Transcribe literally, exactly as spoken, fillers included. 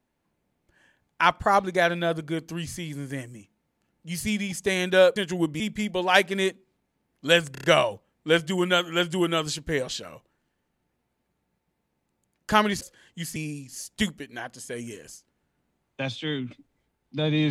I probably got another good three seasons in me. You see these stand-up, Central would be people liking it. Let's go. Let's do another. Let's do another Chappelle show. Comedy, you see, stupid not to say yes. That's true. That is.